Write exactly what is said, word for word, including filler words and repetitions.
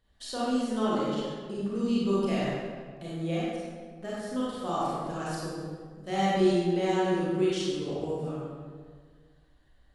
Sully's knowledge, including Beaucaire, and yet that's not far from Tarascon, there being merely the bridge to go over.